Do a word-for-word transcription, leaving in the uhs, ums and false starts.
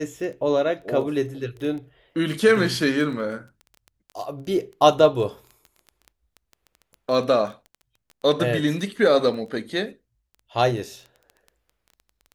sesi olarak kabul edilir. Dün ülke mi şehir mi? Bir ada bu. Ada. Adı Evet. bilindik bir ada mı peki? Hayır.